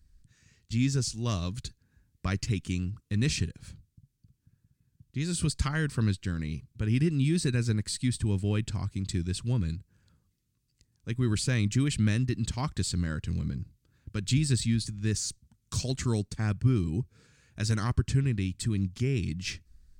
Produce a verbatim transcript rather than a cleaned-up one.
Jesus loved by taking initiative. Jesus was tired from his journey, but he didn't use it as an excuse to avoid talking to this woman. Like we were saying, Jewish men didn't talk to Samaritan women, but Jesus used this cultural taboo as an opportunity to engage